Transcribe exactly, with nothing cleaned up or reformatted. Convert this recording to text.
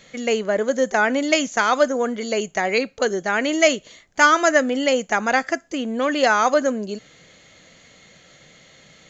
இல்லை வருவது தானில்லை சாவது ஒன்றில்லை தழைப்பது தானில்லை தாமதமில்லை தமரகத்து இன்னொளி ஆவதும் இல்லை.